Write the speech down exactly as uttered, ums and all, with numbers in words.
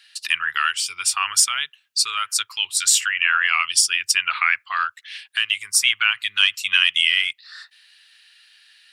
in regards to this homicide. So that's the closest street area. Obviously, it's into High Park. And you can see back in nineteen ninety-eight,